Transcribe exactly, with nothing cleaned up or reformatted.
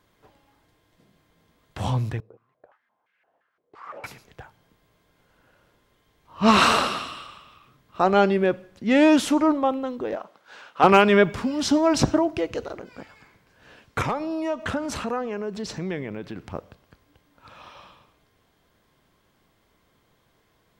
포함된 겁니까? 물론입니다. 아, 하나님의 예수를 만난 거야. 하나님의 품성을 새롭게 깨달은 거야. 강력한 사랑 에너지, 생명 에너지를 받은 거야.